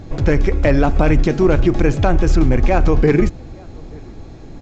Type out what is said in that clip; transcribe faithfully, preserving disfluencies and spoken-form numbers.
Tech è l'apparecchiatura più prestante sul mercato per